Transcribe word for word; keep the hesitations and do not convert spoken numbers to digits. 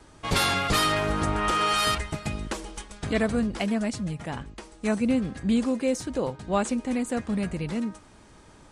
여러분 안녕하십니까? 여기는 미국의 수도 워싱턴에서 보내드리는